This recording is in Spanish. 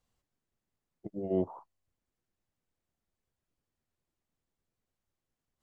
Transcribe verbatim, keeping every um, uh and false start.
Uf,